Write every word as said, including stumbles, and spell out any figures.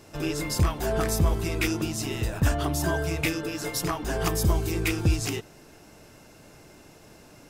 I'm smoke, I'm smoking doobies, yeah. I'm smoking doobies, I'm smoke, I'm smoking doobies, yeah.